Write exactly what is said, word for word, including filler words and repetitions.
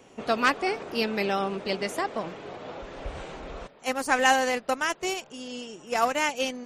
Tomate y en melón piel de sapo. Hemos hablado del tomate y, y ahora en,